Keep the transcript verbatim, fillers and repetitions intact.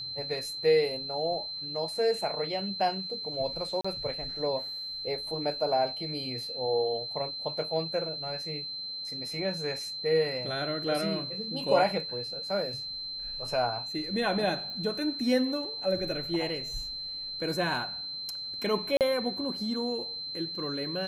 este, no, no se desarrollan tanto como otras obras, por ejemplo, eh, Full Metal Alchemist o Hunter x Hunter, no sé si, si me sigues, este... Claro, claro. Sí, ese es mi God. coraje, pues, ¿sabes? O sea... Sí, mira, mira, yo te entiendo a lo que te refieres, pero, o sea, creo que Boku no Hero, el problema